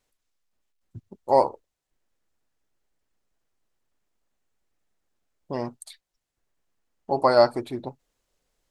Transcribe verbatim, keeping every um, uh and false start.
O, hı, o bayağı kötüydü.